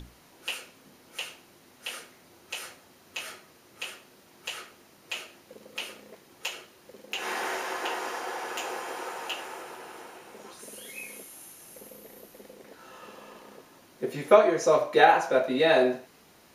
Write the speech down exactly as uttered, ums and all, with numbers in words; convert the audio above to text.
If you felt yourself gasp at the end,